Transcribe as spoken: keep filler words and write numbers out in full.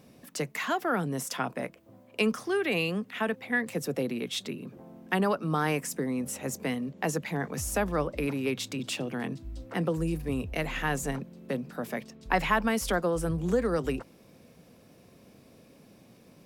to cover on this topic, including how to parent kids with A D H D. I know what my experience has been as a parent with several A D H D children, and believe me, it hasn't been perfect. I've had my struggles and literally